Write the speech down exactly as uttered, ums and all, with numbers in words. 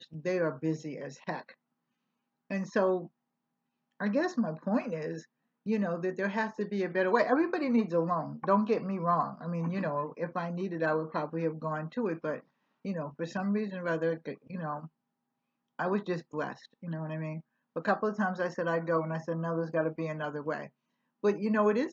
they are busy as heck. And so I guess my point is, you know, that there has to be a better way. Everybody needs a loan. Don't get me wrong. I mean, you know, if I needed, I would probably have gone to it. But, you know, for some reason or other, you know, I was just blessed. You know what I mean? A couple of times I said I'd go, and I said, no, there's got to be another way. But, you know, it is